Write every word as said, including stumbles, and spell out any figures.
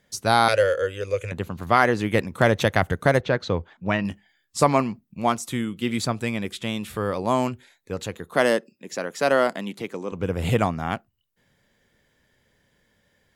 that, or, or you're looking at different providers, you're getting credit check after credit check. So when someone wants to give you something in exchange for a loan, they'll check your credit, et cetera, et cetera, and you take a little bit of a hit on that.